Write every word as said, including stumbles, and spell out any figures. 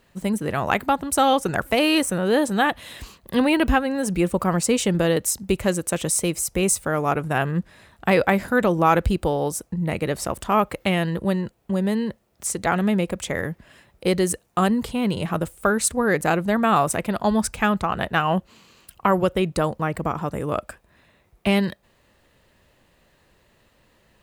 the things that they don't like about themselves and their face and this and that. And we end up having this beautiful conversation, but it's because it's such a safe space for a lot of them. I, I heard a lot of people's negative self-talk. And when women sit down in my makeup chair, it is uncanny how the first words out of their mouths, I can almost count on it now, are what they don't like about how they look. And